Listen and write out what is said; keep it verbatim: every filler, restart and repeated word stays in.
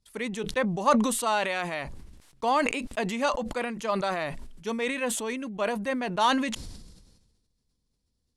Fridge ਉੱਤੇ ਬਹੁਤ ਗੁੱਸਾ ਆ ਰਿਹਾ ਹੈ। ਕੌਣ ਇੱਕ ਅਜਿਹਾ ਉਪਕਰਣ ਚਾਹੁੰਦਾ ਹੈ ਜੋ ਮੇਰੀ ਰਸੋਈ ਨੂੰ ਬਰਫ਼ ਦੇ ਮੈਦਾਨ ਵਿੱਚ